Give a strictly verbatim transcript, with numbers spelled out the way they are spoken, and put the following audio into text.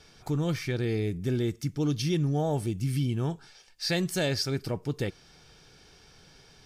conoscere delle tipologie nuove di vino senza essere troppo tecnici.